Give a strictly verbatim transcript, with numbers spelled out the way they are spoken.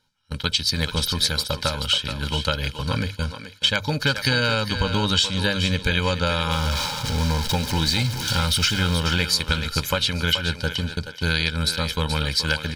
în tot ce ține construcția statală și dezvoltarea economică. Și acum cred că după douăzeci și cinci de ani vine perioada unor concluzii, a însușirii unor lecții, pentru că facem greșeli de atât timp cât ele nu se transformă în lecții. Dacă